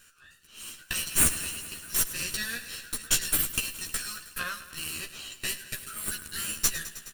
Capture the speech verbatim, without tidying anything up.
It's better to just get the code out there and approve it later.